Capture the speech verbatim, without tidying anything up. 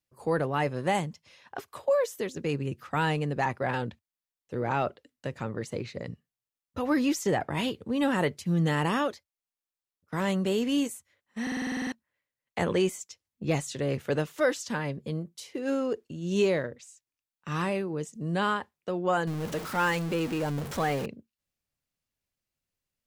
record a live event, of course there's a baby crying in the background throughout the conversation. But we're used to that, right? We know how to tune that out. Crying babies. At least yesterday, for the first time in two years, I was not the one with the crying baby on the plane.